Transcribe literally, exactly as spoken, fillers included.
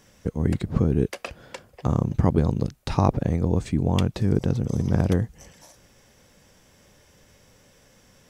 or you could put it um, probably on the top angle if you wanted to. It doesn't really matter.